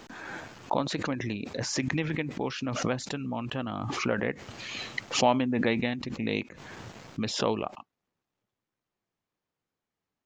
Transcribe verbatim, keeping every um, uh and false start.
Consequently, a significant portion of western Montana flooded, forming the gigantic Lake Missoula.